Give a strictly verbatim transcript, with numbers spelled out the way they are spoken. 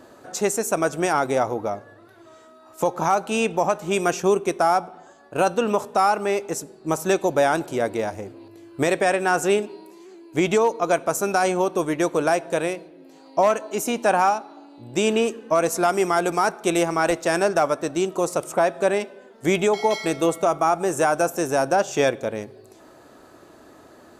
अच्छे से समझ में आ गया होगा। फ़ुक़हा की बहुत ही मशहूर किताब रद्दुल मुख्तार में इस मसले को बयान किया गया है। मेरे प्यारे नाज़रीन, वीडियो अगर पसंद आई हो तो वीडियो को लाइक करें और इसी तरह दीनी और इस्लामी मालूमात के लिए हमारे चैनल दावत दीन को सब्सक्राइब करें। वीडियो को अपने दोस्तों अहबाब में ज़्यादा से ज़्यादा शेयर करें।